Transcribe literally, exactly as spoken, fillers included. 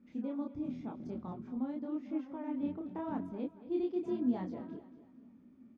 শীতের মধ্যে সবচেয়ে কম সময়ে দৌড় শেষ করার রেকর্ডটাও আছে হিদেকিচি মিয়াজাকির।